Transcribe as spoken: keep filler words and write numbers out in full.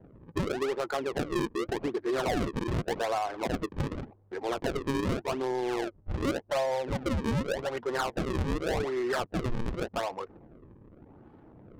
Luego sacando pues sí que teníamos otra la hemos la cuando estaba mi cuñado y ya estábamos.